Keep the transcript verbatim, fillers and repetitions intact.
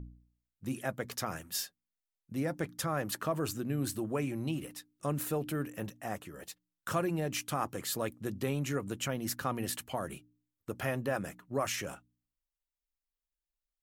The Epoch Times. The Epoch Times covers the news the way you need it, unfiltered and accurate. Cutting-edge topics like the danger of the Chinese Communist Party, the pandemic, Russia,